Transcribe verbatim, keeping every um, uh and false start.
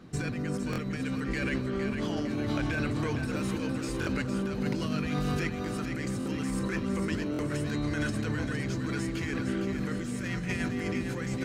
Setting his foot, made him forgetting. Home, a denim protest, overstepping. Bloody, thick as a face full of spit. From a Eucharistic minister enraged with his kid. Very same hand feeding Christ.